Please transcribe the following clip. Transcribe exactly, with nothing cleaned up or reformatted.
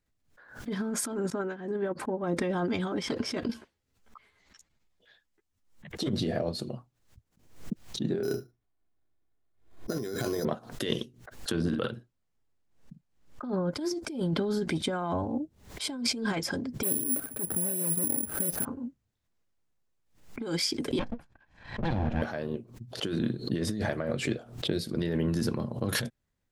然后算了算了，还是不要破坏对他美好的想象。近期还有什么？记得，那你会看那个吗？电影就是日本。呃，但是电影都是比较像新海诚的电影，就不会有什么非常热血的样子。那我觉得还就是也是还蛮有趣的，就是什么你的名字什么，我看